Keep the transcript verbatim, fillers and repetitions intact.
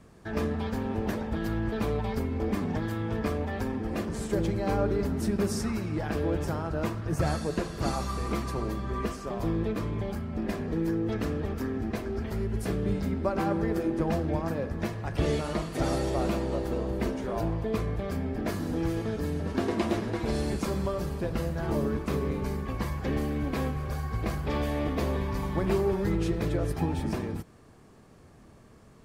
Stretching out into the sea at Guantanamo, is that what the prophet told me saw? Give it to me, but I really don't want it. I came out on top by the luck of the draw. It's a month and an hour a day. When you're reaching, just pushes it.